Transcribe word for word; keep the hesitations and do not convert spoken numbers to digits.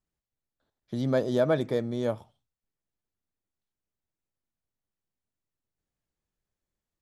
J'ai dit, Ma- Yamal est quand même meilleur.